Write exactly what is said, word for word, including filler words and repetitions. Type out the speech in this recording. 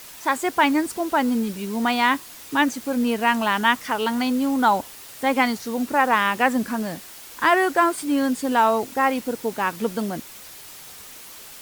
सासे finance कम्पानिनि बिगुमाया मानसिफोरनि रां लाना खारलांनायनि उनाव जायगानि सुबुंफ्रा रागा जोंखाङो आरो गावसिनि ओनसोलाव गारिफोरखौ गाग्लोबदोंमोन।